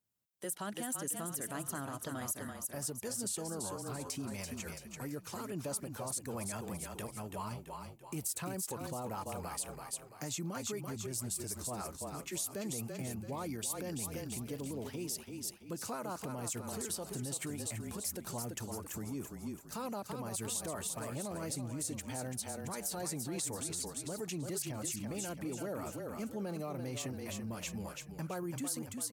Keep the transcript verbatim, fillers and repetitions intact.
This podcast, this podcast is sponsored by Cloud Optimizer. Optimizer. As a business owner or I T manager, are your cloud investment costs going up and you don't know why? It's time for Cloud Optimizer. As you migrate your business to the cloud, what you're spending and why you're spending it can get a little hazy. But Cloud Optimizer clears up the mystery and puts the cloud to work for you. Cloud Optimizer starts by analyzing usage patterns, right-sizing resources, leveraging discounts you may not be aware of, implementing automation, and much more. And by reducing